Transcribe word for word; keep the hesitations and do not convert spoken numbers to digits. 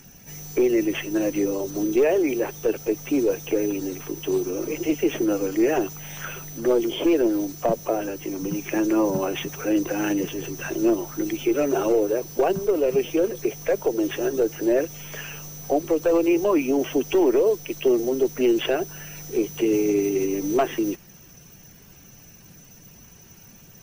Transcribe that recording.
en el escenario mundial y las perspectivas que hay en el futuro. Esta es una realidad. No eligieron un papa latinoamericano hace cuarenta años, sesenta años, no, lo eligieron ahora, cuando la región está comenzando a tener un protagonismo y un futuro que todo el mundo piensa este, más significativo.